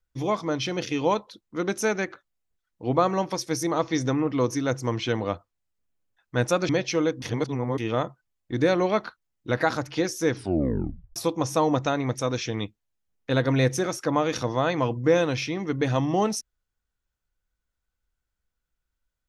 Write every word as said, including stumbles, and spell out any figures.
לברוח מאנשי מחירות, ובצדק. רובם לא מפספסים אף הזדמנות להוציא לעצמם שם רע. מהצד השמת שולט בחברת מכירה, יודע לא רק לקחת כסף או לעשות משא ומתן עם הצד השני, אלא גם לייצר הסכמה רחבה עם הרבה אנשים ובהמון